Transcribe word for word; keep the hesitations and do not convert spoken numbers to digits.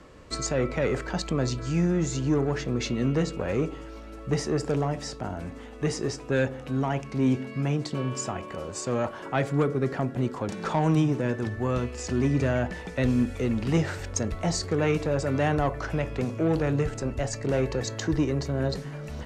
To say, okay, if customers use your washing machine in this way, this is the lifespan, this is the likely maintenance cycle. So uh, I've worked with a company called Koni. They're the world's leader in, in lifts and escalators, and they're now connecting all their lifts and escalators to the internet.